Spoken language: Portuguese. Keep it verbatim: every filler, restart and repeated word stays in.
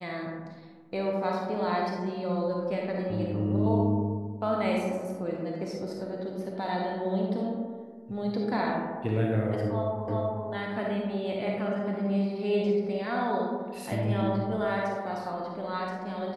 eu faço pilates e yoga, porque a academia que eu vou fornece essas coisas, né? Porque se fosse fazer tudo separado é muito, muito caro. Que Mas legal. como na academia, é aquelas academias de rede que tem aula, aí tem aula de pilates, eu faço aula de pilates, tem aula